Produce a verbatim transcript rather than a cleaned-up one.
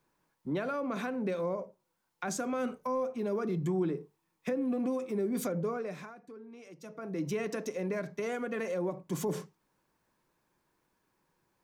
nyalawma hande o asaman o ina waɗi duule, hendu ndu ina wifa doole ha tolni e capanɗe jeetati e nder temedere e waktu fof.